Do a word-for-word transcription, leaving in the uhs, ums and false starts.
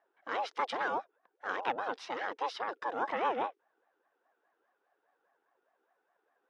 آہستہ چلاؤ، آگے بہت سے حادثے سڑک کو روک رہے ہیں۔